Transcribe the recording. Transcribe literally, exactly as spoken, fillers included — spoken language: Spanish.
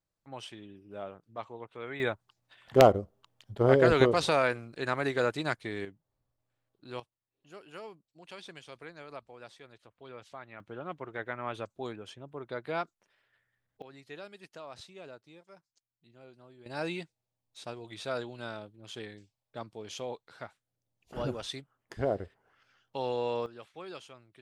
Vamos y la bajo costo de vida. Claro. Entonces Acá lo que eso, pasa en, en América Latina es que los, yo, yo muchas veces me sorprende ver la población de estos pueblos de España, pero no porque acá no haya pueblos, sino porque acá o literalmente está vacía la tierra y no, no vive nadie, salvo quizá alguna, no sé, campo de soja o algo así. claro. O los pueblos son, qué